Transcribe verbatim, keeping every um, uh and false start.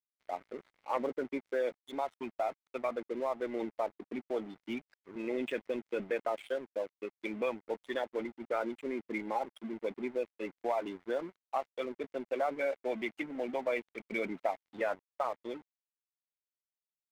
Am vrut un pic să fim ascultați, să vadă că nu avem un partid politic, nu încercăm să detașăm sau să schimbăm opțiunea politică a niciunui primar, ci dimpotrivă să-i coalizăm, astfel încât să înțeleagă că obiectivul Moldova este prioritar, iar statul